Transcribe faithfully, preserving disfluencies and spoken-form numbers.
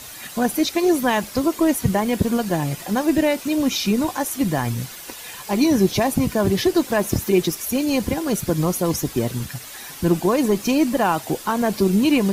Ласточка не знает, кто какое свидание предлагает. Она выбирает не мужчину, а свидание. Один из участников решит украсть встречу с Ксенией прямо из-под носа у соперника. Другой затеет драку, а на турнире